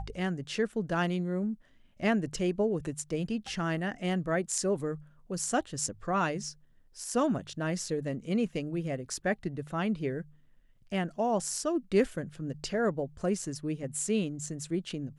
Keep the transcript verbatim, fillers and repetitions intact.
and the cheerful dining room, and the table with its dainty china and bright silver was such a surprise, so much nicer than anything we had expected to find here, and all so different from the terrible places we had seen since reaching the